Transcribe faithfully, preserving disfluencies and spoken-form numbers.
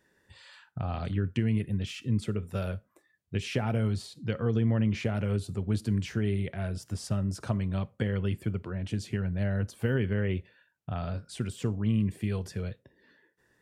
Uh, you're doing it in the sh- in sort of the the shadows, the early morning shadows of the wisdom tree as the sun's coming up barely through the branches here and there. It's very, very uh, sort of serene feel to it.